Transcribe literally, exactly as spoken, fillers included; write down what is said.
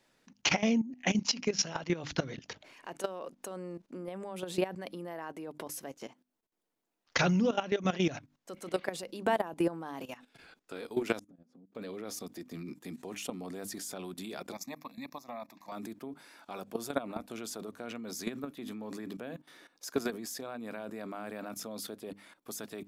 Kein einziges Radio auf der Welt. A to, to nemôže žiadne iné rádio po svete. Kann nur Radio Maria. Toto dokáže iba Rádio Mária. To je úžasné. Som úplne úžasnutý tým, tým počtom modliacich sa ľudí. A teraz nepo, nepozerám na tú kvantitu, ale pozerám na to, že sa dokážeme zjednotiť v modlitbe skrze vysielanie Rádia Mária na celom svete. V podstate aj